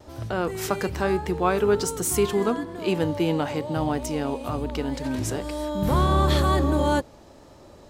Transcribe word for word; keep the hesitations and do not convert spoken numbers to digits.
uh, whakatau te wairua just to settle them. Even then I had no idea I would get into music.